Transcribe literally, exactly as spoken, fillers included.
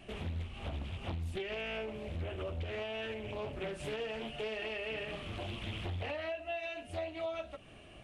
siempre lo tengo presente.